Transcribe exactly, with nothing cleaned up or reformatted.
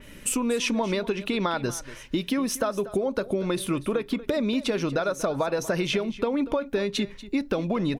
neste momento de queimadas e que o Estado conta com uma estrutura que permite ajudar a salvar essa região tão importante e tão bonita.